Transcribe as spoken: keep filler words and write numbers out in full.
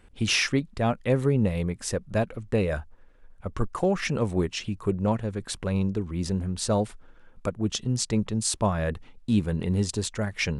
he shrieked out every name except that of Dea, a precaution of which he could not have explained the reason himself, but which instinct inspired even in his distraction.